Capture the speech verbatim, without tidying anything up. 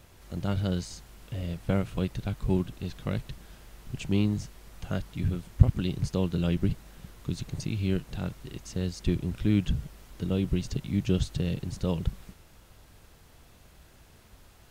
and that has uh, verified that that code is correct, which means that you have properly installed the library, because you can see here that it says to include the libraries that you just uh, installed.